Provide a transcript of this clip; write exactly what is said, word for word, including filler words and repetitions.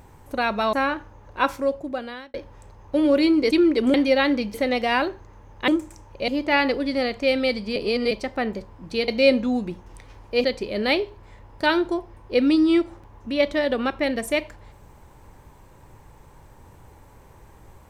Trabata Afro Kubanaɓe umurinde timde mundirande Sénégal an e hitande ujunere temedde jeeɗiɗi e capanɗe jeeɗiɗi duuɓi e tati e nayyi kanko e miñiko biyeteɗo Mapenda Seck